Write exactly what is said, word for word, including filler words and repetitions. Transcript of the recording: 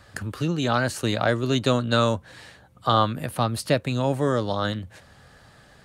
Completely honestly, I really don't know um, if I'm stepping over a line